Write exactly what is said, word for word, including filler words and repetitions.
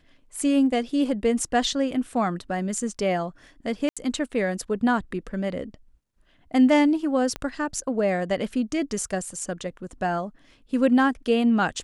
seeing that he had been specially informed by Missus Dale that his interference would not be permitted. And then he was perhaps aware that if he did discuss the subject with Belle, he would not gain much